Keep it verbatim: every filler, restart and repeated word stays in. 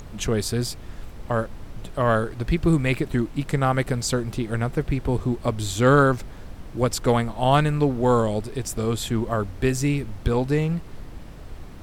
choices are are the people who make it through economic uncertainty are not the people who observe what's going on in the world. It's those who are busy building